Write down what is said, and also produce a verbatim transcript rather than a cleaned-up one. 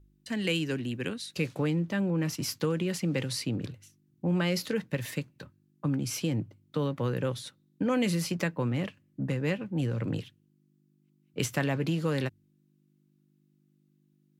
¿Han leído libros que cuentan unas historias inverosímiles? Un maestro es perfecto, omnisciente, todopoderoso. No necesita comer, beber ni dormir. Está al abrigo de la